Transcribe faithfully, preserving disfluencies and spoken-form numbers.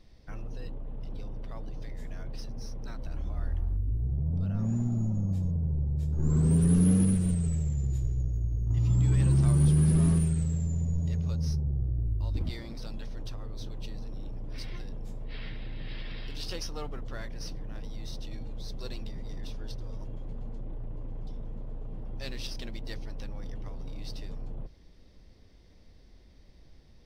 around with it, and you'll probably figure it out because it's not that hard. But um, if you do hit a toggle switch wrong, it puts all the gearings on different toggle switches, and you mess with it. It just takes a little bit of practice if you're not used to splitting gear gears, first of all. And it's just going to be different than what you're probably used to.